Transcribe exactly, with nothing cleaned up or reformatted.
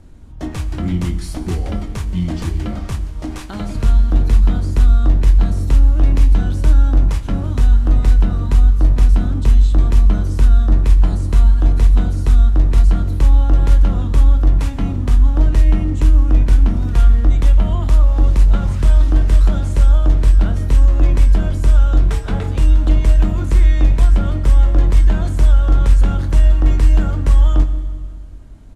Remix با دی جی